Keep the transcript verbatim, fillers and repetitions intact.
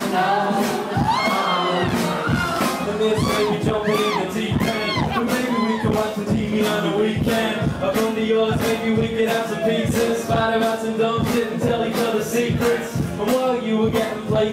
And this baby jumping in the deep end. But maybe we could watch the T V on the weekend. Up on the yours, maybe we could have some pizzas, fight about some dumb shit and tell each other secrets. And while you were getting played